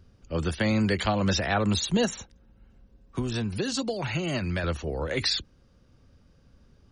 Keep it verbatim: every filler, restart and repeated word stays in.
of the famed economist Adam Smith, whose invisible hand metaphor explains